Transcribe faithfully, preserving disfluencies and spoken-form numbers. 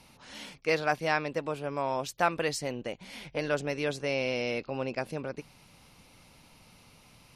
que desgraciadamente pues vemos tan presente en los medios de comunicación prácticamente.